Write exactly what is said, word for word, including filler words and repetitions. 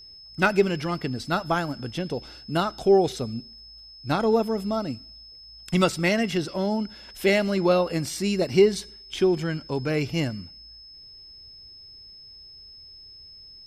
Not given to drunkenness, not violent, but gentle, not quarrelsome, not a lover of money. He must manage his own family well and see that his children obey him.